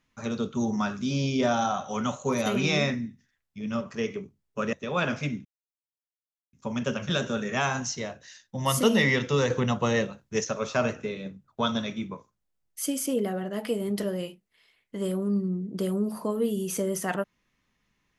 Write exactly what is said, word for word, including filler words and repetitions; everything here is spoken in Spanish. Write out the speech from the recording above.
el otro tuvo un mal día o no juega Sí, bien y uno cree que podría estar, bueno, en fin, fomenta también la tolerancia, un montón de sí. virtudes que uno puede desarrollar este, jugando en equipo. Sí, sí, la verdad que dentro de, de un, de un hobby se desarrolla.